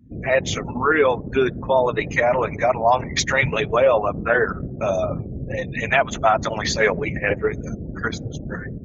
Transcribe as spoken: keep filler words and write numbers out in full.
had some real good quality cattle and got along extremely well up there. Uh, and, and that was about the only sale we had during the Christmas break.